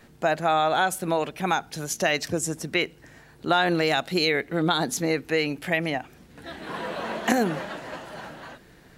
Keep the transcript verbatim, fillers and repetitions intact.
But I'll ask them all to come up to the stage because it's a bit lonely up here. It reminds me of being Premier.